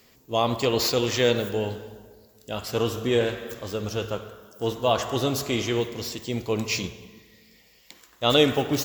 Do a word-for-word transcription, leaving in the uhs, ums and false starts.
vám tělo selže nebo nějak se rozbije a zemře, tak váš pozemský život prostě tím končí. Já nevím, pokud